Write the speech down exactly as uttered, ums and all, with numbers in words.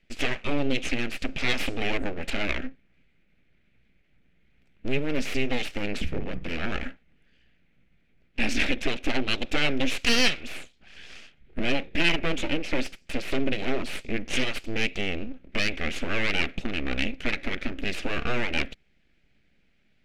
It's their only chance to possibly ever retire. We want to see those things for what they are. As I tell them all the time, they're scams. Right? Paying a bunch of interest to somebody else. You're just making bankers who already have plenty of money, credit card companies who are already have